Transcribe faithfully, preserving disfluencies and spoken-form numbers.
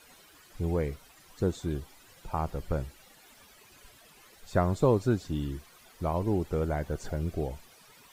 因为这是他的份。享受自己劳碌得来的成果，